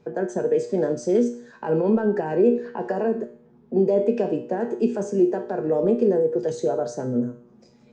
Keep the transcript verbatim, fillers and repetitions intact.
dels serveis financers al món bancari a càrrec d'Ètica Habitat i facilitat per l'O M I C i la Diputació de Barcelona.